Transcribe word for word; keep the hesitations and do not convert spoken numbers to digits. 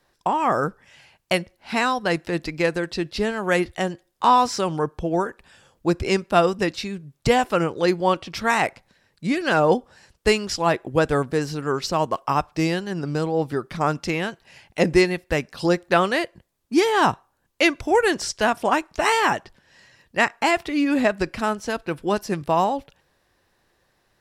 are and how they fit together to generate an awesome report with info that you definitely want to track. You know, things like whether a visitor saw the opt-in in the middle of your content, and then if they clicked on it. Yeah, important stuff like that. Now, after you have the concept of what's involved,